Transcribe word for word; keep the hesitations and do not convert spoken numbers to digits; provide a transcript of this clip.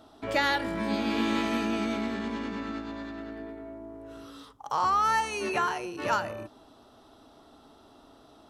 kärriin. Ai, ai, ai.